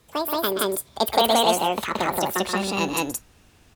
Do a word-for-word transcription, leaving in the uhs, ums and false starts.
and, and it's clear they serve the top of the listing function, and, and